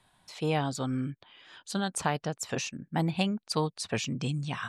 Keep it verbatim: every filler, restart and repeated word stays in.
Fair, so 'n so 'ne Zeit dazwischen. Man hängt so zwischen den Jahren.